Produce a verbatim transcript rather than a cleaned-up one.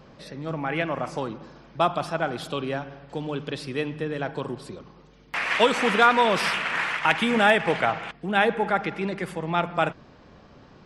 El señor Mariano Rajoy va a pasar a la historia como el presidente de la corrupción. Hoy juzgamos aquí una época, una época que tiene que formar parte